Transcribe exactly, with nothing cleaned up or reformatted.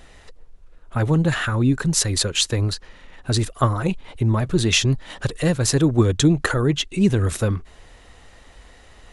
I wonder how you can say such things, as if I, in my position, had ever said a word to encourage either of them.